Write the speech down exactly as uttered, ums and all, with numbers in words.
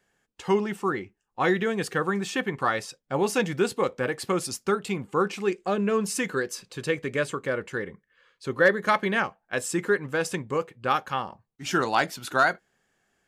Totally free. All you're doing is covering the shipping price, and we'll send you this book that exposes thirteen virtually unknown secrets to take the guesswork out of trading. So grab your copy now at secret investing book dot com. Be sure to like, subscribe,